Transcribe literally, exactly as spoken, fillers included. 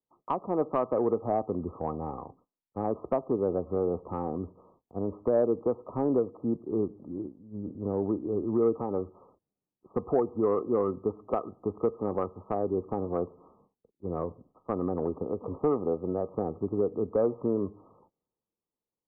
I kind of thought that would have happened before now. And I expected it at various times, and instead it just kind of keep it, you know, it really kind of supports your your description of our society as kind of like, you know, fundamentally conservative in that sense, because it, it does seem